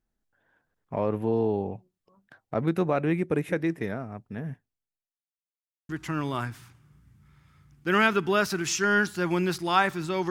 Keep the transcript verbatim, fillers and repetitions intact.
और वो अभी तो बारहवीं की परीक्षा दी थी ना आपने? Eternal life. They don't have the blessed assurance that when this life is over,